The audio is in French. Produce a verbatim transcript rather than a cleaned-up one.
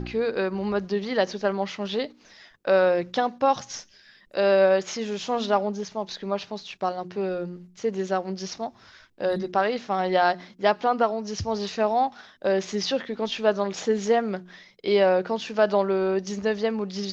que euh, mon mode de vie il a totalement changé. Euh, qu'importe euh, si je change d'arrondissement, parce que moi je pense que tu parles un peu euh, tu sais, des arrondissements euh, de Paris. Enfin, il y a, il y a plein d'arrondissements différents. Euh, c'est sûr que quand tu vas dans le seizième et euh, quand tu vas dans le dix-neuvième ou le dix-huitième,